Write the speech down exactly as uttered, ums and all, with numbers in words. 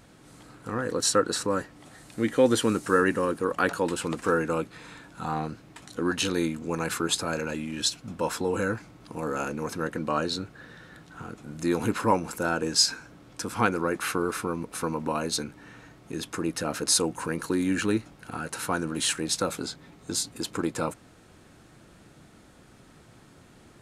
Alright, let's start this fly. We call this one the prairie dog, or I call this one the prairie dog. Um, originally, when I first tied it, I used buffalo hair, or uh, North American bison. Uh, the only problem with that is to find the right fur from, from a bison is pretty tough. It's so crinkly usually. Uh, to find the really straight stuff is, is, is pretty tough.